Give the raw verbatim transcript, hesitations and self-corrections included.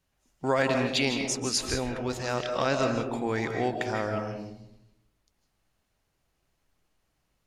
Riding Gents was filmed without either McCoy or Karin.